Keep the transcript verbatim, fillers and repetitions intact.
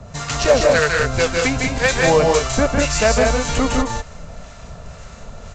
Chester defeats Penwood fifty-seven to two.